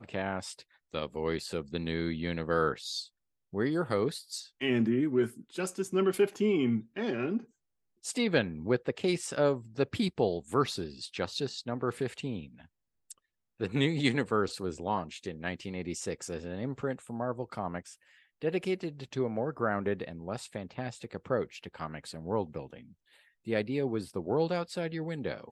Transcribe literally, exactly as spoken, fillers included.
Podcast, the voice of the new universe. We're your hosts, Andy with Justice Number fifteen and Stephen with the case of the people versus Justice Number fifteen. The new universe was launched in nineteen eighty-six as an imprint for Marvel Comics dedicated to a more grounded and less fantastic approach to comics and world building. The idea was the world outside your window,